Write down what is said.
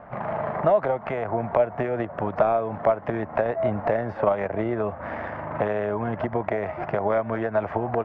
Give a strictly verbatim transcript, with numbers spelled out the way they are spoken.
No, creo que fue un partido disputado, un partido intenso, aguerrido, eh, un equipo que, que juega muy bien al fútbol.